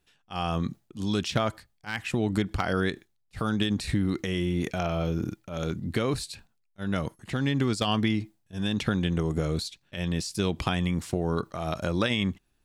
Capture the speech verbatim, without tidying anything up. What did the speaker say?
Um, LeChuck, actual good pirate, turned into a, uh, a ghost, or no, turned into a zombie and then turned into a ghost, and is still pining for uh, Elaine.